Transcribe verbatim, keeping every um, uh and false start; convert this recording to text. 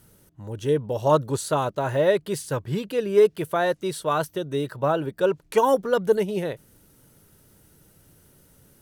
मुझे बहुत गुस्सा आता है कि सभी के लिए किफ़ायती स्वास्थ्य देखभाल विकल्प क्यों उपलब्ध नहीं हैं।